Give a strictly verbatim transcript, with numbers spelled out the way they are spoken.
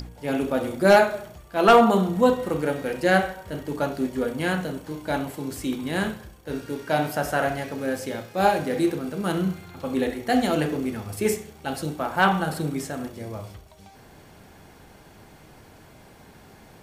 Jangan lupa juga kalau membuat program kerja, tentukan tujuannya, tentukan fungsinya, tentukan sasarannya kepada siapa. Jadi teman-teman apabila ditanya oleh pembina OSIS langsung paham, langsung bisa menjawab.